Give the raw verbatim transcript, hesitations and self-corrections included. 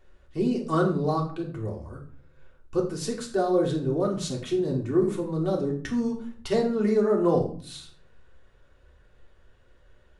He unlocked a drawer, put the six dollars into one section, and drew from another two ten-lira notes.